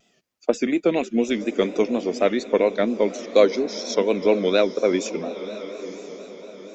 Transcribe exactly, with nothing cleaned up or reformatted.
Faciliten els músics i cantors necessaris per al cant dels gojos segons el model tradicional.